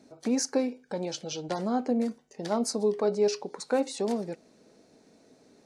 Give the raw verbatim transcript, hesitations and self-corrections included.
подпиской, конечно же, донатами, финансовую поддержку. Пускай все